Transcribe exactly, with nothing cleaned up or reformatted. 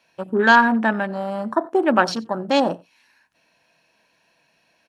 골라야 한다면은 커피를 마실 건데